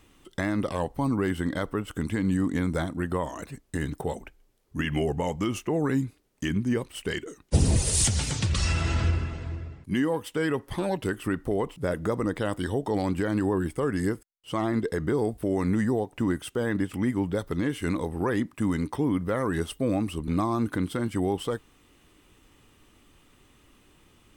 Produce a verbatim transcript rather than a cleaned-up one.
and our fundraising efforts continue in that regard, end quote. Read more about this story in The Upstater. New York State of Politics reports that Governor Kathy Hochul on January thirtieth signed a bill for New York to expand its legal definition of rape to include various forms of non-consensual sex.